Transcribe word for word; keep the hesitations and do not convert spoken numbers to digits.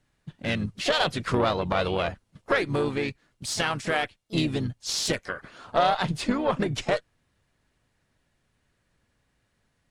And shout out to Cruella, by the way. Great movie. Soundtrack, even sicker. Uh, I do want to get